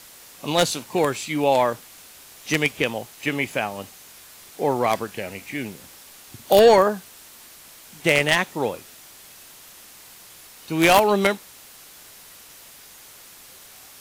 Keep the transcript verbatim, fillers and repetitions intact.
Unless, of course, you are Jimmy Kimmel, Jimmy Fallon, or Robert Downey Junior Or Dan Aykroyd. Do we all remember?